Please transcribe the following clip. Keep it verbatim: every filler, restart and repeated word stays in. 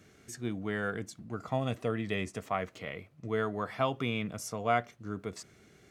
Basically where it's we're calling it thirty days to five K, where we're helping a select group of